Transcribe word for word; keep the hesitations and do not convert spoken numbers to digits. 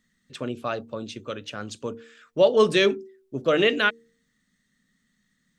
twenty-five points, you've got a chance. But what we'll do, we've got an international